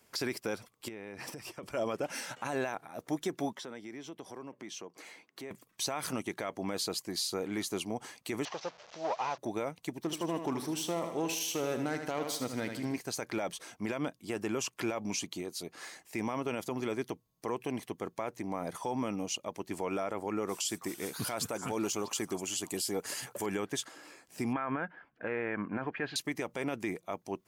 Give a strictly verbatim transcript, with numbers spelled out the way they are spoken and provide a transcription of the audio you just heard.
ξρίχτερ και τέτοια πράγματα, αλλά που και που ξαναγυρίζω το χρόνο πίσω και ψάχνω και κάπου μέσα στις λίστες μου και βρίσκω αυτά που άκουγα και που τέλος πάντων ακολουθούσα ως night out στην Αθηναϊκή νύχτα στα κλαμπς. Μιλάμε για εντελώς κλαμπ μουσική, έτσι. Θυμάμαι τον εαυτό μου δηλαδή το πρώτο νυχτοπερπάτημα ερχόμενος από τη Βολάρα, Βόλιο Rock City, hashtag Βόλιο Rock City, όπως είσαι και εσύ Βολιώτης. Θυμάμαι ε, να έχω πιάσει σπίτι απέναντι από